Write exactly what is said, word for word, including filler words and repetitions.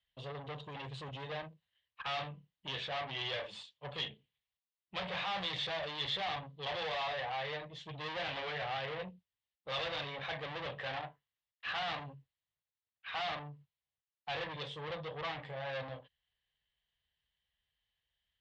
masalan dadku inay kasoo jeedaan xaam iyo shaam iyo yaafis okay marka xaam iyo shaam laba walaalay ahaayeen isku deegaanna way ahaayeen labadani xagga midabkana xaam xaam arabiga suuradda quraanka